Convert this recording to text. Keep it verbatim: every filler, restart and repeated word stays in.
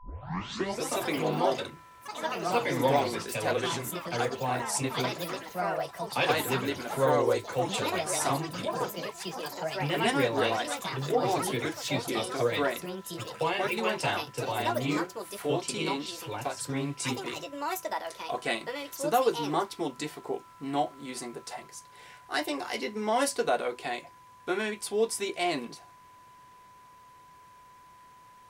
There's something more modern. There's nothing wrong with this television, I replied, sniffing. I don't live in a throwaway culture like some people. And then I realized it wasn't a good excuse to upgrade. I quietly went out to buy a new forty-inch flat-screen T V. Okay, so that was much more difficult not using the text. I think I did most of that okay, but maybe towards the end.